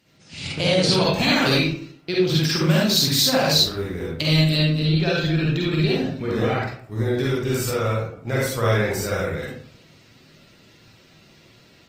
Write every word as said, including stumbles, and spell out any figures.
And so apparently, it was a tremendous success. Really good. And, and, and you guys are going to do it again. We're back. We're going to do it this uh, next Friday and Saturday.